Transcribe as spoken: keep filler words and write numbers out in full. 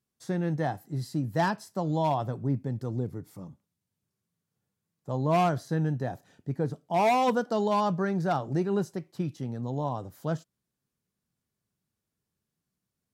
sin and death. You see, that's the law that we've been delivered from. The law of sin and death. Because all that the law brings out, legalistic teaching in the law, the flesh